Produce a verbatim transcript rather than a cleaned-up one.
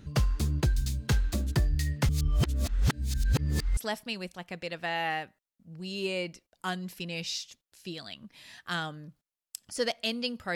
It's left me with like a bit of a weird, unfinished feeling. Um, so the ending process